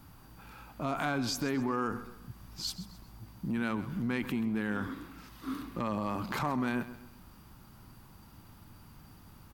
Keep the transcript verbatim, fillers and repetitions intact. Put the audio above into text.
uh, as they were, you know, making their uh, comment.